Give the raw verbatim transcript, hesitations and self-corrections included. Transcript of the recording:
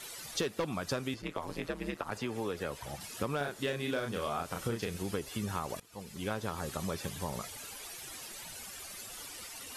即係都唔係真 V C 講先，真 V C 打招呼嘅時候講。咁咧 Yanny Leung就話特區政府被天下圍攻，而家就係咁嘅情況啦。